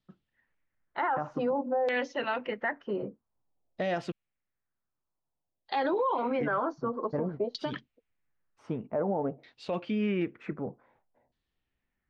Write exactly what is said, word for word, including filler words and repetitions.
É, o É a, Su- Silver, sei lá o que, tá aqui. é a Su- Era um homem, não, o sur- o era um, surfista. sim, sim, era um homem. Só que, tipo,